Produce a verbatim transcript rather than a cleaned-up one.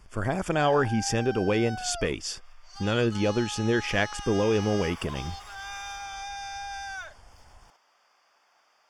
For half an hour he sent it away into space, none of the others in their shacks below him awakening.